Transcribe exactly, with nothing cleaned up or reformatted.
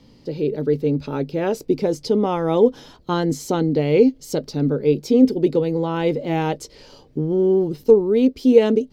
to Hate Everything podcast, because tomorrow on Sunday, September eighteenth, we'll be going live at three p.m.